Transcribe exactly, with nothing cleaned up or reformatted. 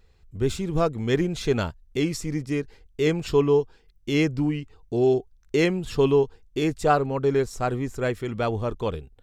বেশিরভাগ মেরিন সেনা এই সিরিজের এম ষোল এ দুই ও এম ষোল এ চার মডেলের সার্ভিস রাইফেল ব্যবহার করেন